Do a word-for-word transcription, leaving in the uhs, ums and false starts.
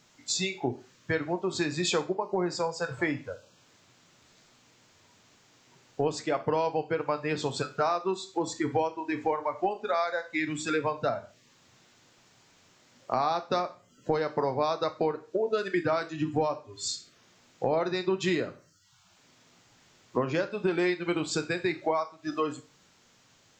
vinte e cinco perguntam se existe alguma correção a ser feita. Os que aprovam permaneçam sentados, os que votam de forma contrária queiram se levantar. A ata foi aprovada por unanimidade de votos. Ordem do dia. Projeto de lei número setenta e quatro de dois